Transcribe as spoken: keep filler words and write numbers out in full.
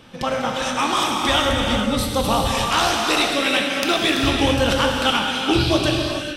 পারে না। আমার প্যারা নবী মুস্তাফা আর দেরি করে নাই, নবীর নবুয়তের হাতখানা উম্মতের